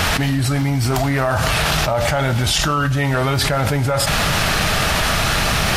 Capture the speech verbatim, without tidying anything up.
It usually means that we are uh, kind of discouraging or those kind of things. That's